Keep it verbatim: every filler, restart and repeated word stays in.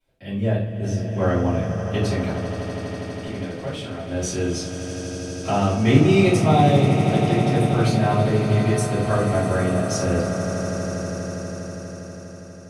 And yet, this is where I want to get to and kind of keep another question around this is, uh, maybe it's my addictive personality, maybe it's the part of my brain that says,